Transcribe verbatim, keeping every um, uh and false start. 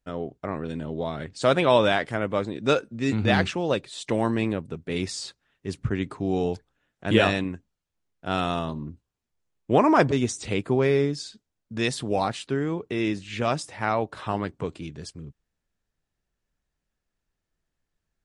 know, I don't really know why. So I think all of that kind of bugs me. The the, mm-hmm. the actual like storming of the base is pretty cool. And yeah. then um, one of my biggest takeaways this watch through is just how comic booky this movie.